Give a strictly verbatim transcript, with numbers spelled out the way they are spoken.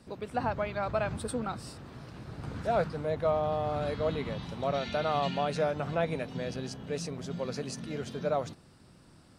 klubilt läheb aina paremuse suunas. Ja ütleme, ega, ega oligi, et ma arvan, et täna ma ise noh, nägin, et meie sellised pressingus võib olla sellist kiirust ja teravust.